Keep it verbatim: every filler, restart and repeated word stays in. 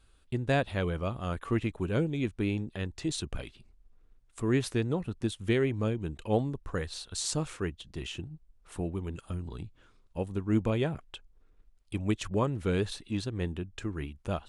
In that, however, our critic would only have been anticipating. For is there not at this very moment on the press a suffrage edition, for women only, of the Rubaiyat, in which one verse is amended to read thus: